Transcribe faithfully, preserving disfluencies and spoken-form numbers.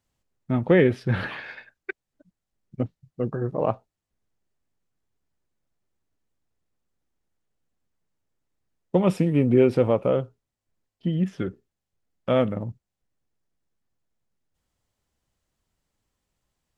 Não conheço. Não, não ouvi falar. Como assim vender esse avatar? Que isso? Ah, não.